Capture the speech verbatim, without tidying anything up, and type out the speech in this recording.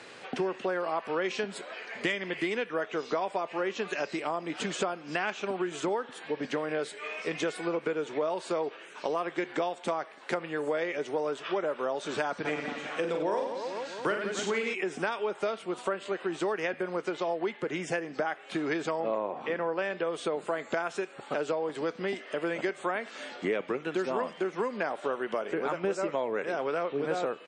Tour Player Operations. Danny Medina, Director of Golf Operations at the Omni Tucson National Resort, will be joining us in just a little bit as well. So a lot of good golf talk coming your way, as well as whatever else is happening in the world. Brendan Sweeney is not with us with French Lick Resort. He had been with us all week, but he's heading back to his home oh. in Orlando. So Frank Bassett, as always, with me. Everything good, Frank? Yeah, Brendan's there's gone. Room, there's room now for everybody. Without, I miss without, him already. Yeah, without, we without, miss our